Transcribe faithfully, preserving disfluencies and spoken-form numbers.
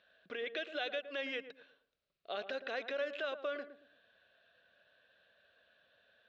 ब्रेकच लागत नाहीयेत. आता काय करायचं आपण?